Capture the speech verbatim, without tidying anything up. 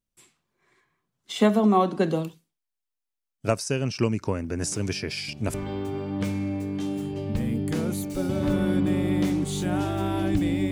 שבר מאוד גדול. רב סרן שלומי כהן, בן עשרים ושש, נפל. Make us burning, shining.